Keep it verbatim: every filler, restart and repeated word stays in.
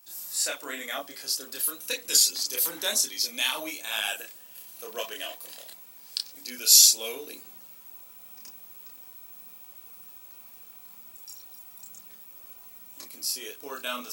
separating out because they're different thicknesses, different densities. And now we add the rubbing alcohol. We do this slowly. You can see it pour down the